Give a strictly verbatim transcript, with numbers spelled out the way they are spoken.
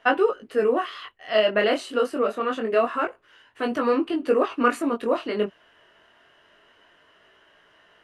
هدوء تروح آآ بلاش الأقصر وأسوان عشان الجو حَر، فأنت ممكن تروح مرسى مطروح لإن